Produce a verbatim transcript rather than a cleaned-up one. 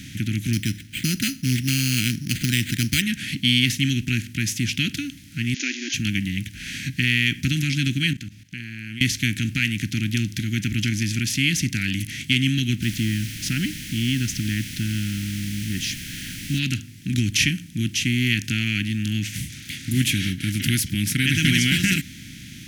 которые крутят что-то, нужно оставляется компания, и если не могут провести что-то, они тратят очень много денег. Э, потом важные документы. Э, есть компании, которые делают какой-то проект здесь в России, с Италии, и они могут прийти сами и доставлять э, вещи. Мода. Gucci. Gucci это один из... Gucci это, это твой спонсор, я это так понимаю. Спонсор.